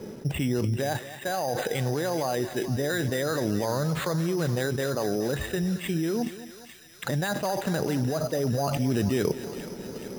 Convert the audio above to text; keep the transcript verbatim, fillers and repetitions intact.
to your best self and realize that they're there to learn from you and they're there to listen to you. And that's ultimately what they want you to do.